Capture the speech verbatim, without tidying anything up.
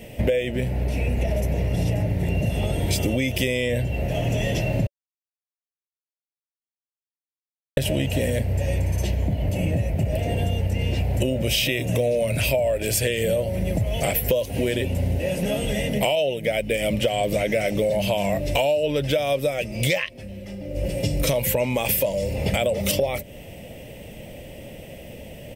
baby. It's the weekend. This weekend, Uber shit going hard as hell. I fuck with it. All the goddamn jobs I got going hard. All the jobs I got come from my phone. I don't clock